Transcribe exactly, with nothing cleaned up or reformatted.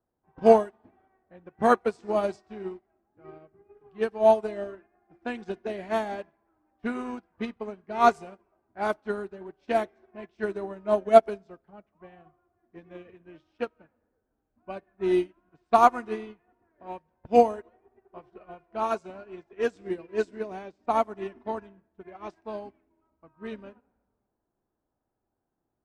port, and the purpose was to uh, give all their the things that they had to people in Gaza after they would check, make sure there were no weapons or contraband in the in the shipment. But the, the sovereignty of the port of, of Gaza is Israel. Israel has sovereignty according to the Oslo Agreement.